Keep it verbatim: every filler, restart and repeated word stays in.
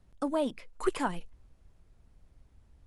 Awake, Quickeye!